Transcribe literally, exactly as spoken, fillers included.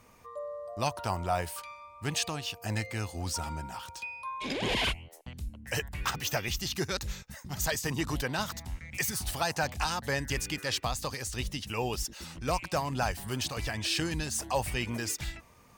Lockdown Live wünscht euch eine geruhsame Nacht. Äh, hab ich da richtig gehört? Was heißt denn hier gute Nacht? Es ist Freitagabend, jetzt geht der Spaß doch erst richtig los. Lockdown Live wünscht euch ein schönes, aufregendes,